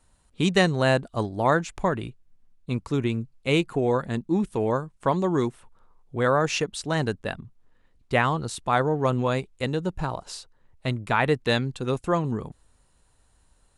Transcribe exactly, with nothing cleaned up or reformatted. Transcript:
He then led a large party, including Acor and Uthor, from the roof, where our ships landed them, down a spiral runway into the palace, and guided them to the throne room.